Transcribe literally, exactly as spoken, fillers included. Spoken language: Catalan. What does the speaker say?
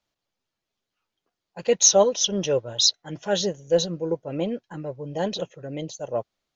Aquests sòls són joves, en fase de desenvolupament amb abundants afloraments de roca.